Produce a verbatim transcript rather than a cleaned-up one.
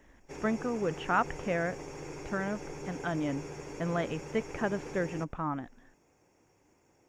Sprinkle with chopped carrot, turnip, and onion, and lay a thick cut of sturgeon upon it.